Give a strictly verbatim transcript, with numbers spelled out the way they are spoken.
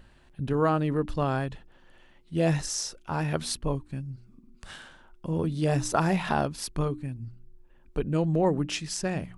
And Dorani replied, "Yes, I have spoken. Oh, yes, I have spoken." But no more would she say.